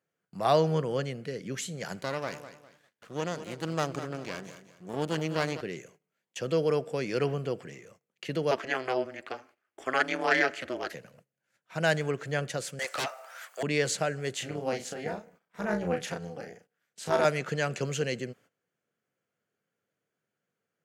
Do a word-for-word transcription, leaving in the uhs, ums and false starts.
마음은 원인데 육신이 안 따라가요. 그거는 이들만 그러는 게 아니에요. 모든 인간이 그래요. 저도 그렇고 여러분도 그래요. 기도가 그냥 나옵니까? 고난이 와야 기도가 되는 거예요. 하나님을 그냥 찾습니까? 우리의 삶에 진로가 있어야 하나님을 찾는 거예요. 사람이 그냥 겸손해지면